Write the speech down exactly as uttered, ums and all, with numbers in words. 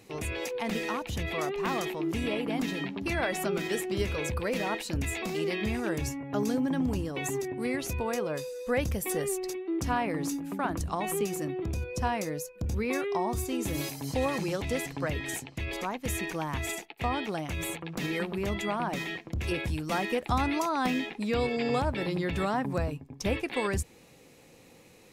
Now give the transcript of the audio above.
and the option for a powerful V eight engine. Here are some of this vehicle's great options: heated mirrors, aluminum wheels, rear spoiler, brake assist, tires front all season, tires rear all season, four-wheel disc brakes, privacy glass, fog lamps, rear wheel drive. If you like it online, you'll love it in your driveway. Take it for a